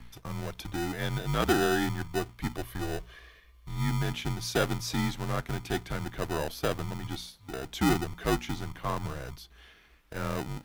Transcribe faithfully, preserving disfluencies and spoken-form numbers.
on what to do. And another area in your book, People Fuel, you mentioned the seven C's. We're not going to take time to cover all seven. Let me just, uh, two of them, coaches and comrades. Uh,